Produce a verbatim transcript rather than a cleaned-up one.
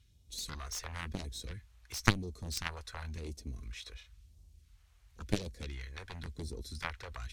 Sanat Semih Berksoy, İstanbul Konservatuvarı'nda eğitim almıştır. Opera kariyerine bin dokuz yüz otuz dörtte başladı.